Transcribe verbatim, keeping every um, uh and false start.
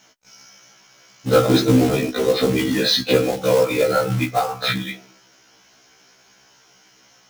Da questo momento la famiglia si chiamò Doria Landi Pamphili.